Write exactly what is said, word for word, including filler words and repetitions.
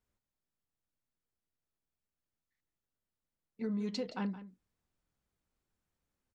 You're muted. I'm